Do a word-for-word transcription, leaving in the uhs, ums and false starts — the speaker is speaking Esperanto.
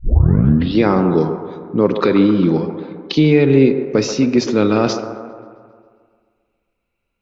Pjango, Nord-Koreio, kie li pasigis la lastan